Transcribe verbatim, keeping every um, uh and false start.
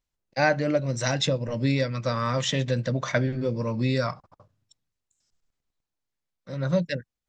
قاعد يقول لك ما تزعلش يا ابو ربيع، ما تعرفش إيش ده، انت ابوك حبيبي يا ابو ربيع. انا فاكر.